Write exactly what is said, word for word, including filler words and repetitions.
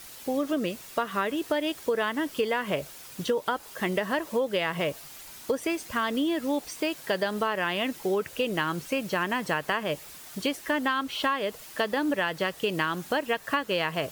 पूर्व में पहाड़ी पर एक पुराना किला है जो अब खंडहर हो गया है। उसे स्थानीय रूप से कदंबारायण कोट के नाम से जाना जाता है, जिसका नाम शायद कदंब राजा के नाम पर रखा गया है।